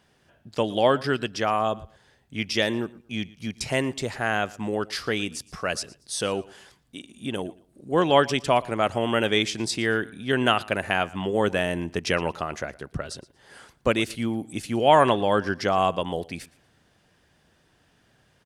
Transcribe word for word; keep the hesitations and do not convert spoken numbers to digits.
The larger the job, you gen you you tend to have more trades present. So, you know, we're largely talking about home renovations here. You're not going to have more than the general contractor present. But if you if you are on a larger job, a multi